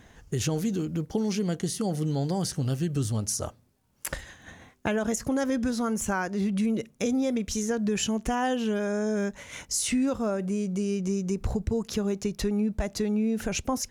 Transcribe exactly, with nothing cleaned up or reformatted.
Et j'ai envie de, de prolonger ma question en vous demandant, est-ce qu'on avait besoin de ça ? Alors, est-ce qu'on avait besoin de ça, d'un énième épisode de chantage euh, sur des, des, des, des propos qui auraient été tenus, pas tenus ? Enfin, je pense